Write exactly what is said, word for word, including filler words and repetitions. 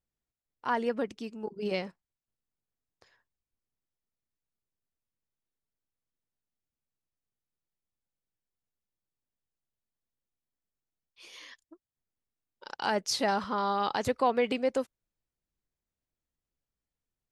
आलिया भट्ट की एक मूवी है। अच्छा हाँ, अच्छा कॉमेडी में तो